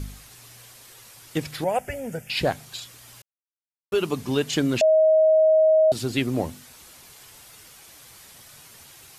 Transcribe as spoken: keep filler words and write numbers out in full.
If dropping the checks, a bit of a glitch in the this is even more.